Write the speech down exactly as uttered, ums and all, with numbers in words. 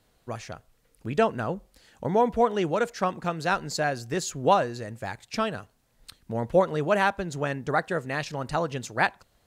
Russia? We don't know. Or more importantly, what if Trump comes out and says this was, in fact, China? More importantly, what happens when Director of National Intelligence Ratcliffe